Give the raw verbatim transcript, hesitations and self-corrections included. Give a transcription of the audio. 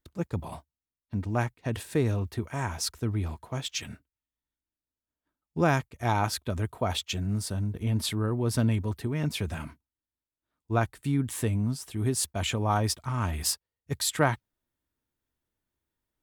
inexplicable, and Lek had failed to ask the real question. Lek asked other questions, and Answerer was unable to answer them. Lek viewed things through his specialized eyes, extract